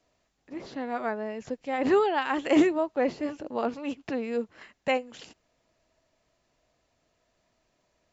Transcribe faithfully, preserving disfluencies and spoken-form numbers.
just shut up Anand it's okay I don't want to ask any more questions about me to you thanks